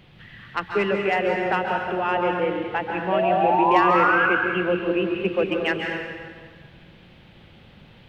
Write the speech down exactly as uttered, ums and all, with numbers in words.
a quello che è lo stato attuale del patrimonio immobiliare ricettivo turistico di Gnano.